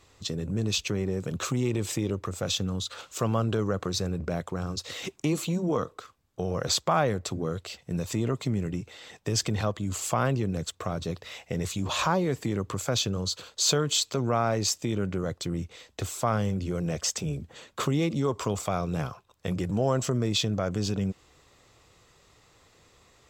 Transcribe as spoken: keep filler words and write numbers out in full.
and administrative and creative theater professionals from underrepresented backgrounds. If you work or aspire to work in the theater community, this can help you find your next project. And if you hire theater professionals, search the Rise Theater Directory to find your next team. Create your profile now and get more information by visiting